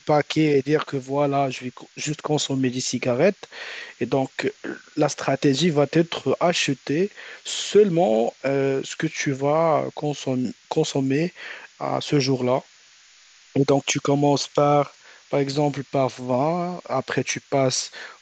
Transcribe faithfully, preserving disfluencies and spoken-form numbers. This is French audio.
paquet et dire que voilà, je vais co- juste consommer des cigarettes. Et donc, la stratégie va être acheter seulement euh, ce que tu vas consom- consommer à ce jour-là. Et donc, tu commences par, par exemple, par vingt, après tu passes